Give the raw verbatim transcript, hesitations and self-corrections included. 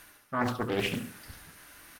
transportation